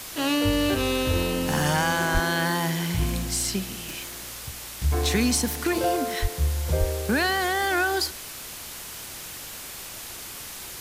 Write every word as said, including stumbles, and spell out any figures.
I see trees of green, red rose.